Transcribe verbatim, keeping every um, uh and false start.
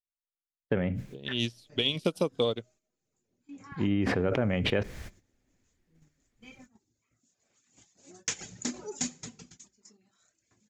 também. Bem isso, bem satisfatório. Isso, exatamente. É.